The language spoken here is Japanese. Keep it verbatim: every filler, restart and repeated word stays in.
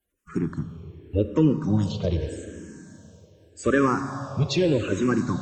古く最も遠い光です。それは宇宙の始まりと